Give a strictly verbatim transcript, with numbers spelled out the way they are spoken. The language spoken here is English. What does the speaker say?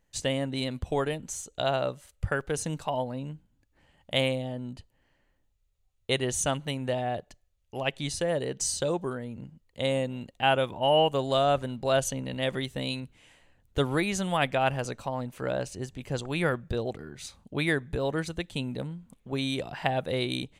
understand the importance of purpose and calling, and it is something that, like you said, it's sobering. And out of all the love and blessing and everything, the reason why God has a calling for us is because we are builders. We are builders of the kingdom. We have a